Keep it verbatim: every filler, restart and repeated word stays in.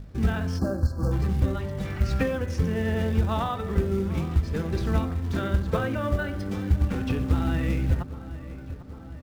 Mass has floated light, spirit still, you harbor brooding. Still this rock turns by your might, nurtured by